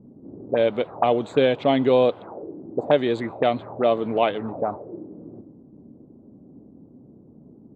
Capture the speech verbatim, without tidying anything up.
Uh, but I would say try and go as heavy as you can rather than lighter than you can.